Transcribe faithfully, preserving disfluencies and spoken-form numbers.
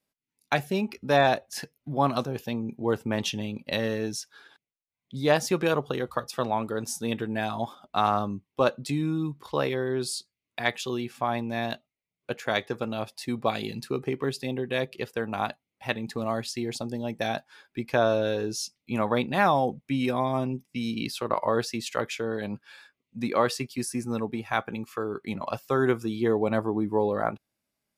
I think that one other thing worth mentioning is, yes, you'll be able to play your cards for longer in Standard now, um, but do players actually find that attractive enough to buy into a paper Standard deck if they're not heading to an R C or something like that? Because, you know, right now, beyond the sort of R C structure and the R C Q season that'll be happening for, you know, a third of the year whenever we roll around,